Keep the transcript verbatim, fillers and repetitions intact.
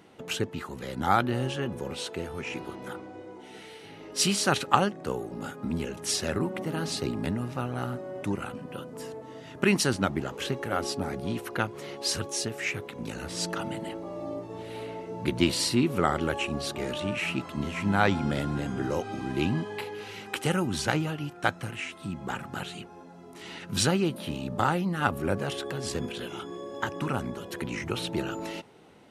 přepichové nádheře dvorského života. Císař Altoum měl dceru, která se jmenovala Turandot. Princezna byla překrásná dívka, srdce však měla z kamene. Kdysi vládla čínské říši kněžna jménem Lou Ling, kterou zajali tatarští barbaři. V zajetí bájná vladařka zemřela a Turandot, když dospěla,